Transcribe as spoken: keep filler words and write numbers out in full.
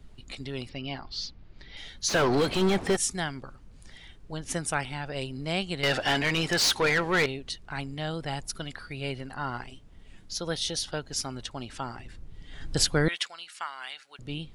you can do anything else. So looking at this number, when since I have a negative underneath a square root, I know that's going to create an I. So let's just focus on the twenty-five. The square root of twenty-five would be